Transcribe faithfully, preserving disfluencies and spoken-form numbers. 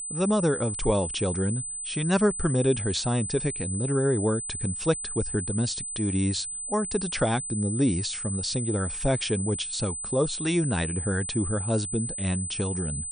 The mother of twelve children, she never permitted her scientific and literary work to conflict with her domestic duties or to detract in the least from the singular affection which so closely united her to her husband and children.